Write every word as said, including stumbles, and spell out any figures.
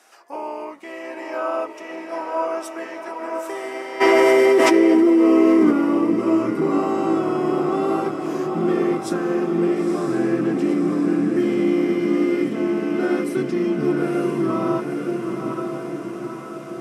Oh, giddy up, jingle horse, pick up your feet, jingle around the clock, mix and mingle and a jingle and beat, that's the Jingle Bell Rock.